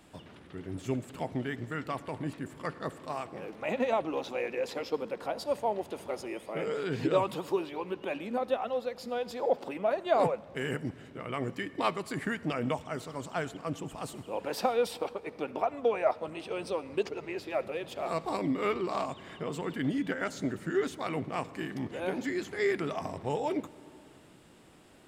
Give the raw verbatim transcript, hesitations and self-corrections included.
Ob wir den Sumpf trockenlegen will, darf doch nicht die Frösche fragen. Ja, ich meine ja bloß, weil der ist ja schon mit der Kreisreform auf die Fresse gefallen. Äh, ja. ja, und die Fusion mit Berlin hat der Anno sechsundneunzig auch prima hingehauen. Ja, eben. Der lange Dietmar wird sich hüten, ein noch heißeres Eisen anzufassen. Ja, besser ist, ich bin Brandenburger und nicht irgend so ein mittelmäßiger Deutscher. Aber Müller, er sollte nie der ersten Gefühlswallung nachgeben, äh? denn sie ist edel, aber und